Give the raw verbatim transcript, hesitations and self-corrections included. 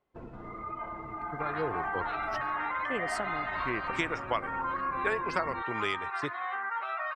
Hyvää jouluntoivotusta. Kiitos samoin. Kiitos. Kiitos paljon. Ja niin kuin sanottu, niin sitten